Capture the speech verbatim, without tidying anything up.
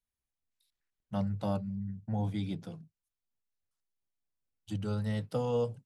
nonton movie gitu. Judulnya itu